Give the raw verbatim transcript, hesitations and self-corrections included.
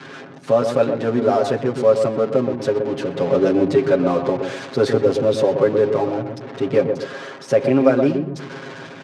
First वाले जो भी लास्ट सेट फर्स्ट नंबर पर मुझसे पूछ होता हूँ, अगर मुझे करना होता हूँ तो इसको दस में सौ पॉइंट देता हूँ मैं, ठीक है। सेकंड वाली